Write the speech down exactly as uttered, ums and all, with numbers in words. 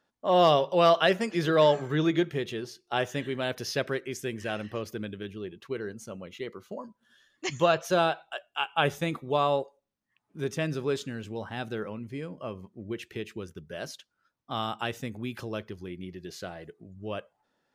Oh, well, I think these are all really good pitches. I think we might have to separate these things out and post them individually to Twitter in some way, shape, or form. But uh, I, I think while the tens of listeners will have their own view of which pitch was the best, uh, I think we collectively need to decide what